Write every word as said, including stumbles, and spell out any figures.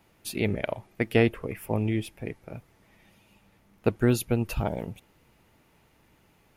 Email, the gateway for newspaper. The Brisbane Times.